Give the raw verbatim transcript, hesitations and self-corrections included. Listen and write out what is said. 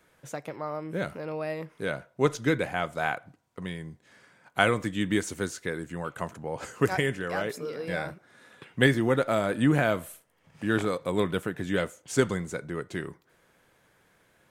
a second mom yeah. in a way. Yeah. Well, it's good to have that. I mean, I don't think you'd be as sophisticated if you weren't comfortable with uh, Andrea, right? Absolutely, yeah. yeah. Maisie, what uh, you have yours a, a little different because you have siblings that do it too.